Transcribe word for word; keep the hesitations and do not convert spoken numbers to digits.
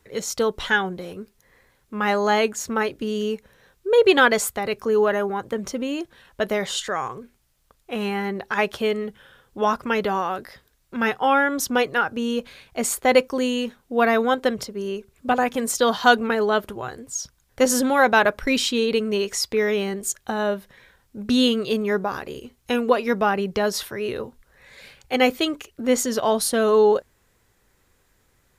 is still pounding. My legs might be maybe not aesthetically what I want them to be, but they're strong. And I can walk my dog. My arms might not be aesthetically what I want them to be, but I can still hug my loved ones. This is more about appreciating the experience of being in your body and what your body does for you. And I think this is also